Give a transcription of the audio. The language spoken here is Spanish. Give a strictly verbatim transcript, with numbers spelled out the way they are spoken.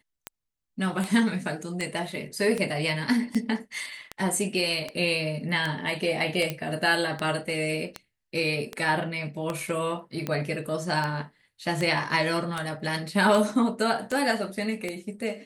No, para me faltó un detalle. Soy vegetariana. Así que eh, nada, hay que, hay que descartar la parte de eh, carne, pollo y cualquier cosa, ya sea al horno, a la plancha o toda- todas las opciones que dijiste.